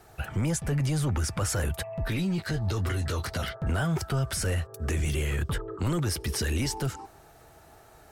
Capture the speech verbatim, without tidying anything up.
Место, где зубы спасают. Клиника «Добрый доктор». Нам в Туапсе доверяют. Много специалистов,